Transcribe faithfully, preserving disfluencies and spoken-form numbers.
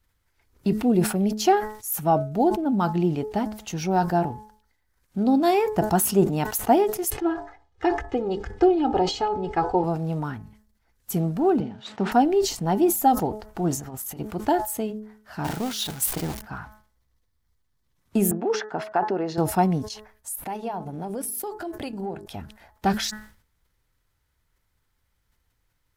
И Пули Фомича свободно могли летать в чужой огород. Но на это последнее обстоятельство как-то никто не обращал никакого внимания. Тем более, что Фомич на весь завод пользовался репутацией хорошего стрелка. Избушка, в которой жил Фомич, стояла на высоком пригорке, так что